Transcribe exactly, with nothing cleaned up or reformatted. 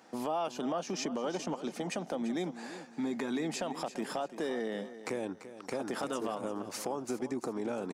של משהו שברגע שמחליפים שם את המילים, מגלים שם חתיכת... כן, כן. חתיכת דבר. הפרונט זה בדיוק המילה,